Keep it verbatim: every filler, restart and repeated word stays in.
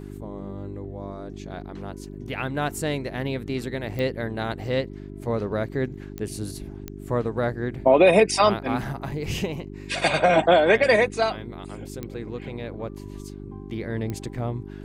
fun to watch. I, I'm not I'm not saying that any of these are gonna hit or not hit. For the record, this is for the record. Oh, they hit something. I, I, They're gonna hit something. I'm, I'm simply looking at what the earnings to come.